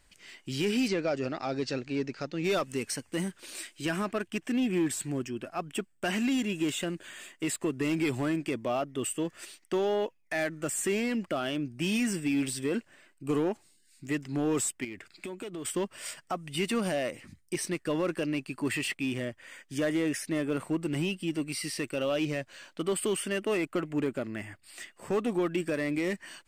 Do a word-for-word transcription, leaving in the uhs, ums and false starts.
यही जगह जो है ना आगे चल के ये दिखाता हूँ, ये आप देख सकते हैं यहाँ पर कितनी वीड्स मौजूद है। अब जब पहली इरिगेशन इसको देंगे होइंग के बाद दोस्तों, तो at the same time these weeds will grow with more speed, क्योंकि दोस्तों अब ये जो है इसने कवर करने की कोशिश की है, या ये इसने अगर खुद नहीं की तो किसी से करवाई है, तो दोस्तों उसने तो एकड़ पूरे करने हैं। खुद गोडी करेंगे